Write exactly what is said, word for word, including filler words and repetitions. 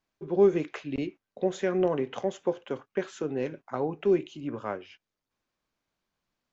Brevet clé concernant les transporteurs personnels à auto-équilibrage.